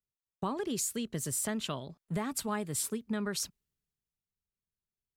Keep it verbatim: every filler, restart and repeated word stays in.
Quality sleep is essential. That's why the Sleep Number